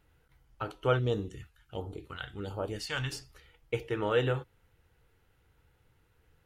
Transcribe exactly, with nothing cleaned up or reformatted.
Actualmente, aunque con algunas variaciones, este modelo